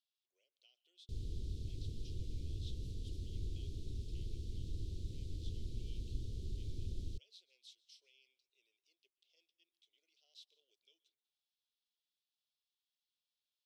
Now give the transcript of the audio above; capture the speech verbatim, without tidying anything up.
Grant doctors, thanks for joining us. First for you, Doctor Ortega, our program is unique in that residents are trained in an independent community hospital with no